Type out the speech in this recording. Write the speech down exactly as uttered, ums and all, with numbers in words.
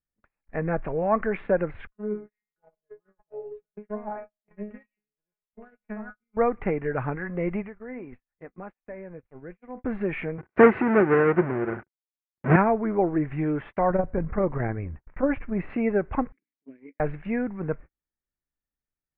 and that the longer set of screws is dry. In addition, the display cannot be rotated one hundred eighty degrees. It must stay in its original position, facing the rear of the motor. Now we will review startup and programming. First, we see the pump display as viewed when the